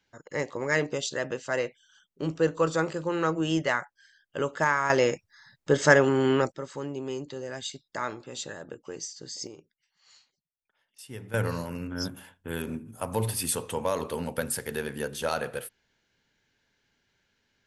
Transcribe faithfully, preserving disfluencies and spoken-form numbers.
Ecco, magari mi piacerebbe fare un percorso anche con una guida locale per fare un approfondimento della città, mi piacerebbe questo, sì. Sì, è vero, non- ehm, a volte si sottovaluta, uno pensa che deve viaggiare per